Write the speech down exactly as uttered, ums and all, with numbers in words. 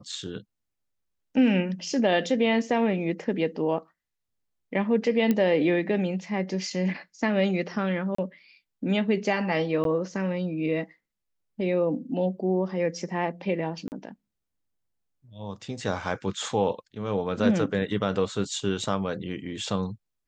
吃。嗯，是的，这边三文鱼特别多，然后这边的有一个名菜就是三文鱼汤，然后里面会加奶油、三文鱼，还有蘑菇，还有其他配料什么的。哦，听起来还不错，因为我们在这嗯边一般都是吃三文鱼鱼生。